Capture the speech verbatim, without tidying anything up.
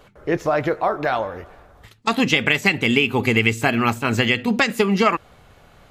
It's like an art gallery. Ma tu c'hai presente l'eco che deve stare in una stanza? Cioè, tu pensi un giorno